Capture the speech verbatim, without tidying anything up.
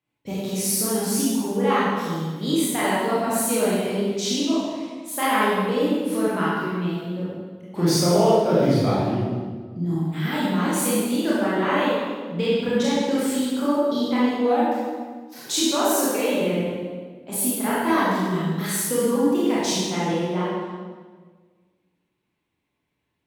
perché sono sicura che, vista la tua passione per il cibo, sarai ben informato in merito. Questa volta ti sbagli. Non hai mai sentito parlare del progetto Fico Italy World? Ci posso credere. Si tratta di una mastodontica cittadella